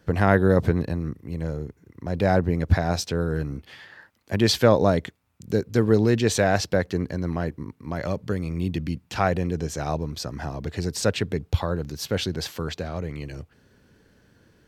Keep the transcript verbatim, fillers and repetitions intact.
and how I grew up and, and, you know, my dad being a pastor, and I just felt like the the religious aspect and, and the, my my upbringing need to be tied into this album somehow, because it's such a big part of it, especially this first outing, you know.